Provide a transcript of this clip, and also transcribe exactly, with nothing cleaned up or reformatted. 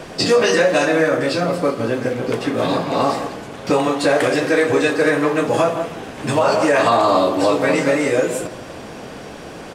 जो मिल जाए गाने में हमेशा ऑफ कोर्स भजन करने तो अच्छी बात है। हाँ तो हम चाहे भजन करें भोजन करें, हम लोग ने बहुत धमाल किया है। हाँ बहुत मैनी मैनी इयर्स।